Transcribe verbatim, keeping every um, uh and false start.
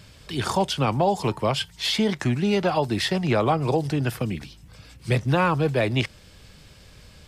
in godsnaam mogelijk was, circuleerde al decennia lang rond in de familie. Met name bij nicht